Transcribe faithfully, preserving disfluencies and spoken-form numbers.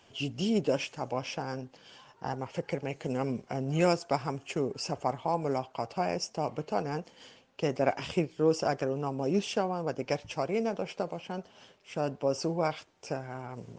جدی داشته باشند. من فکر میکنم نیاز به همچو سفرها، ملاقات ها است تا بتانند که در اخیر روز اگر اونا مایوس شوند و دیگر چاره نداشته باشند، شاید باز او وقت